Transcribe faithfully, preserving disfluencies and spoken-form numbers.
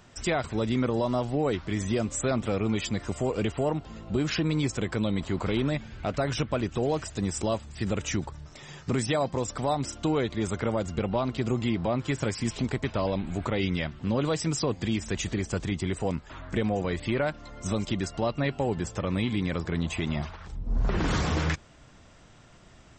Владимир Лановой, президент Центра рыночных реформ, бывший министр экономики Украины, а также политолог Станислав Федорчук. Друзья, вопрос к вам. Стоит ли закрывать Сбербанк и другие банки с российским капиталом в Украине? ноль восемьсот триста четыреста три телефон прямого эфира. Звонки бесплатные по обе стороны линии разграничения.